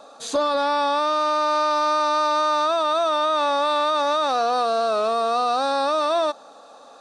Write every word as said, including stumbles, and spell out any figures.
الصلاة.